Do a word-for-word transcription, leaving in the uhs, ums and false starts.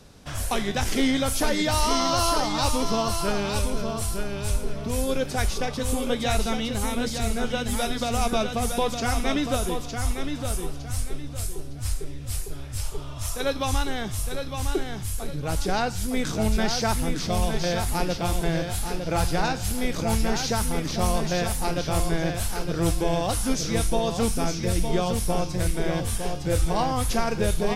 آی دخیلات شیاد ابو فاخر دور تک تکتون بگردم این همه سینه زدی ولی برای ابوالفضل باز کم نمیذاری دلت با منه دلت با منه رجز میخونه شهنشاه القمه رجز میخونه شهنشاه القمه رو بازوش یه بازو بنده یا فاطمه به پا کرده